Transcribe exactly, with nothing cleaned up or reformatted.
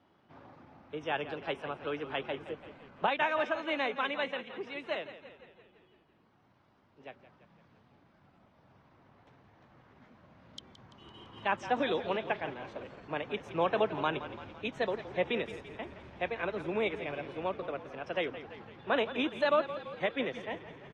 এই যে আরেকজন খাইছে মাত্র, ওই যে ভাই খাইছে, ভাই টাকা পয়সা তো দেই নাই, পানি পাইছে আর কি, খুশি হইছেন? যাক, কাজটা হইলো অনেক টাকার না আসলে, মানে it's not about money, it's about happiness. হ্যাঁ, হ্যাপি, আমি তো জুম হয়ে গেছি, ক্যামেরা জুম আউট করতে পারতেছি না। আচ্ছা যাই হোক, মানে ইটস অ্যাবাউট হ্যাপিনেস। হ্যাঁ,